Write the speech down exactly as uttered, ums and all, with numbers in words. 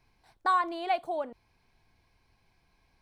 ตอนนี้เลยคุณ